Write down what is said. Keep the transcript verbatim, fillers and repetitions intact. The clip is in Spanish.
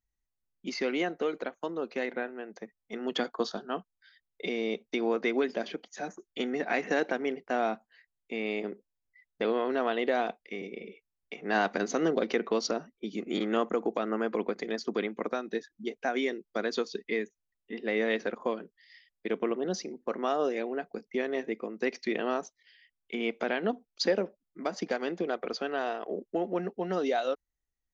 y se olvidan todo el trasfondo que hay realmente en muchas cosas, ¿no? Eh, digo, de vuelta, yo quizás en, e- a esa edad también estaba eh, de alguna manera, eh, eh, nada, pensando en cualquier cosa y, y no preocupándome por cuestiones súper importantes, y está bien, para eso es, es es la idea de ser joven, pero por lo menos informado de algunas cuestiones de contexto y demás, eh, para no ser básicamente una persona, un, un- un odiador